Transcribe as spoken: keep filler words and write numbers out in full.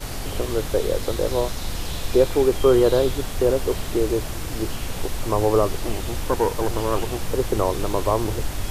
kan man säga. Så det var det tåget började i gruppspelet och, det, och man var väl aldrig ohoppad på eller man var aldrig hoppad i finalen när man vann mot